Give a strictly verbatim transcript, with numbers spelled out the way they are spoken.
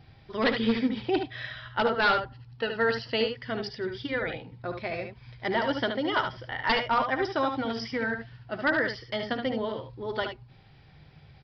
the Lord gave me about the verse, faith comes through hearing, okay? And that was something else. I, I'll ever so often I'll just hear a verse, and something will, will like